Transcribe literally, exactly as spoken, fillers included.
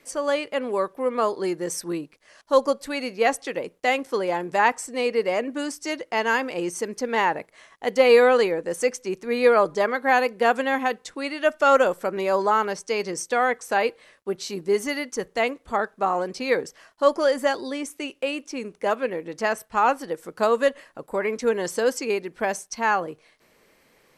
isolate and work remotely this week. Hochul tweeted yesterday, "Thankfully, I'm vaccinated and boosted, and I'm asymptomatic." A day earlier, the sixty-three-year-old Democratic governor had tweeted a photo from the Olana State Historic Site, which she visited to thank park volunteers. Hochul is at least the eighteenth governor to test positive for COVID, according to an Associated Press tally.